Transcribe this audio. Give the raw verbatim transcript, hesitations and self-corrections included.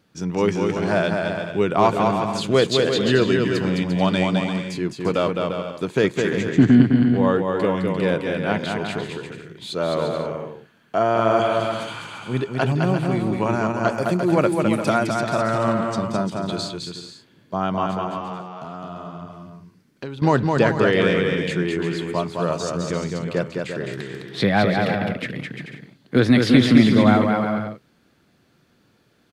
and voices I had would often switch yearly between wanting to put up the fake tree or going to get an actual tree. So, uh, we, I don't know if we went out. I, I think we went a few times to cut our own. Sometimes we just, just buy them off. Um, it was more decorating the tree. It was fun for us than going to get the tree. See, I like to get a tree. It was an excuse for me to go out.